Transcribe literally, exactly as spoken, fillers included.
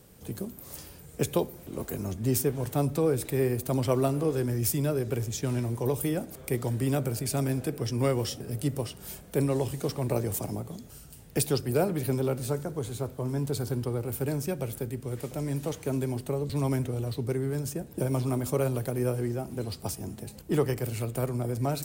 Esto lo que nos dice, por tanto, es que estamos hablando de medicina de precisión en oncología, que combina precisamente pues, nuevos equipos tecnológicos con radiofármaco. Este hospital, Virgen de la Risaca, pues es actualmente ese centro de referencia para este tipo de tratamientos que han demostrado un aumento de la supervivencia y además una mejora en la calidad de vida de los pacientes. Y lo que hay que resaltar una vez más